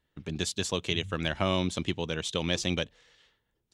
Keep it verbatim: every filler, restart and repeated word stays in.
been dis- dislocated from their home, some people that are still missing. But